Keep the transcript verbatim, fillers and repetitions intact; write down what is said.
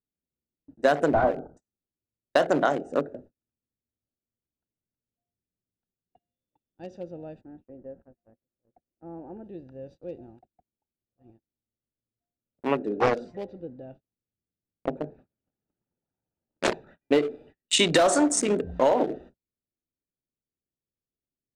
Death and Ice. Death and Ice, okay. Ice has a life mastery, Death has sacrifice. Um, I'm gonna do this. Wait, no. Dang it. I'm gonna do this. Go to the death. Okay. Maybe she doesn't seem to. Oh.